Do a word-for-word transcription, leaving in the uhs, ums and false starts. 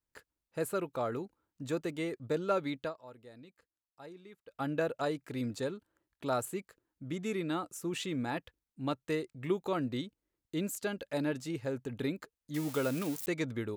ಹೆಸರುಕಾಳು ಜೊತೆಗೆ ಬೆಲ್ಲ wheat organic, eyelift under eye cream gel, classic, ಬಿದಿರಿನ ಸುಶಿ ಮ್ಯಾಟ್ ಮತ್ತೆ glucan D instant energy health drink ಇವುಗಳನ್ನೂ ತೆಗೆದ್ಬಿಡು.